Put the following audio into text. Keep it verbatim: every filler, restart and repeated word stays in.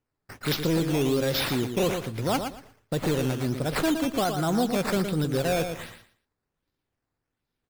И справедливую Россию просто два, потерян один процент, и по одному проценту набирают